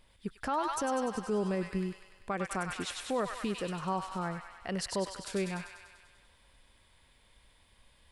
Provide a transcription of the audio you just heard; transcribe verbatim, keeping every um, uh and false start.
You can't tell what the girl may be by the time she's four feet and a half high and is called Katrina.